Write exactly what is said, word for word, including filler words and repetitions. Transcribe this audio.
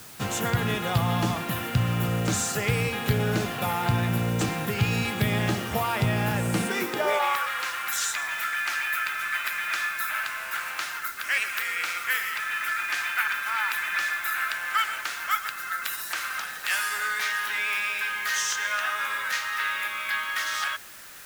Turn it off to say goodbye, to leave in quiet. See ya. Hey, hey, hey. Everything you show.